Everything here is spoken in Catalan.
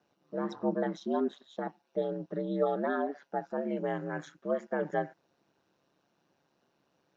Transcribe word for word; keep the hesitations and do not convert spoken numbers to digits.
Les poblacions septentrionals passen l'hivern al sud-oest dels Estats Units.